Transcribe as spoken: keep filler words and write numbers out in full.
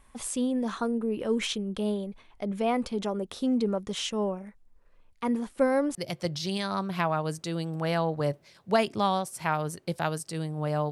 have seen the hungry ocean gain advantage on the kingdom of the shore. And the firms at the gym, how I was doing well with weight loss, how I was, if I was doing well